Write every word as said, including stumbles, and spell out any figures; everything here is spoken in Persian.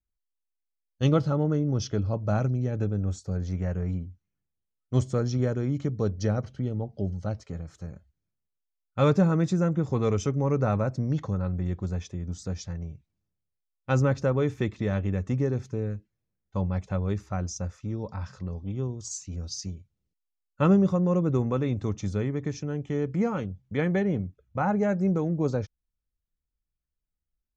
انگار تمام این مشکل‌ها برمیگرده به نوستالژی‌گرایی. نوستالژی‌گرایی که با جبر توی ما قوت گرفته. البته همه چیزم که خدا رو شکر ما رو دعوت میکنن به یه گذشته دوست داشتنی. از مکتب‌های فکری عقیدتی گرفته تا مکتب‌های فلسفی و اخلاقی و سیاسی. همه میخوان ما رو به دنبال اینطور چیزایی بکشونن که بیاین، بیاین بریم، برگردیم به اون گذشته.